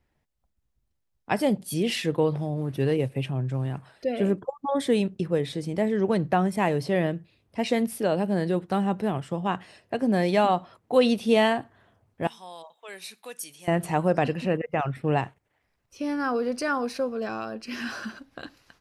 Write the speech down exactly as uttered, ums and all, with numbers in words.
而且及时沟通，我觉得也非常重要。就是对沟通是一一回事情，但是如果你当下有些人他生气了，他可能就当下不想说话，他可能要过一天，然后或者是过几天才会把这个事儿再讲出来。天呐，我觉得这样我受不了，这样